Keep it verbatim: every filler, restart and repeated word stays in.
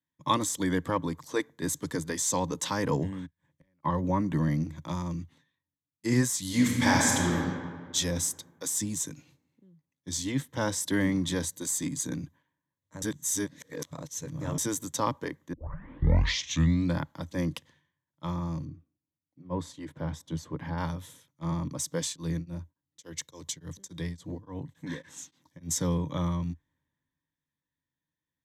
Honestly, they probably clicked this because they saw the title, Mhm. are wondering, um, is youth pastoring just a season? Mm. Is youth pastoring just a season? That's Is it, is a good question. it- uh, Yeah. this is the topic. The question that I think um, most youth pastors would have, um, especially in the church culture of today's world. Yes. And so, um,